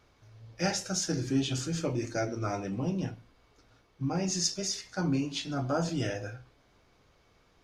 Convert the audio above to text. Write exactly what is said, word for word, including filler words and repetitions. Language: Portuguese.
Esta cerveja foi fabricada na Alemanha? Mais especificamente na Baviera.